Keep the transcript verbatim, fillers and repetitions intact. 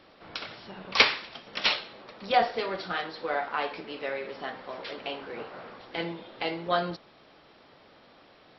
So, yes, there were times where I could be very resentful and angry, and and one